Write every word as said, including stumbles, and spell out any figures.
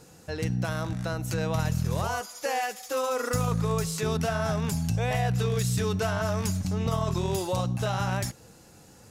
Там танцевать вот эту руку сюда, эту сюда, ногу вот так.